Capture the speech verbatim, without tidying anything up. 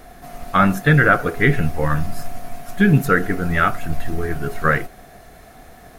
On standard application forms, students are given the option to waive this right.